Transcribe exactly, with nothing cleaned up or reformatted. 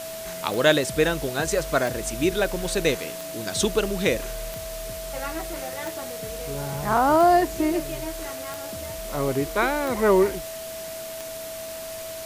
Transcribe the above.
Ahora la esperan con ansias para recibirla como se debe, una supermujer. ¿Se van a celebrar cuando regresen? Ah, sí. ¿Qué tienes planeado hacer? Ahorita